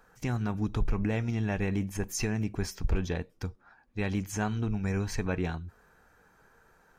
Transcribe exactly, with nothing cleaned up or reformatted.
Questi hanno avuto problemi nella realizzazione di questo progetto, realizzando numerose varianti.